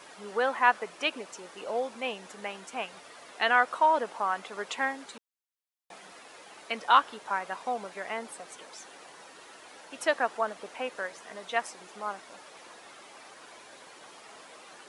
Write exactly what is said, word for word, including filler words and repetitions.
you will have the dignity of the old name to maintain, and are called upon to return to your home and occupy the home of your ancestors. He took up one of the papers and adjusted his monocle.